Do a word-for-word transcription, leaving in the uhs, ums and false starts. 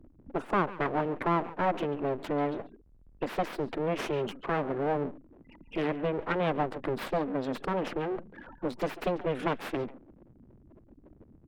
The fact that when God urgently to his assistant to Lucy's private room, he had been unable to conceal his astonishment was distinctly vexing.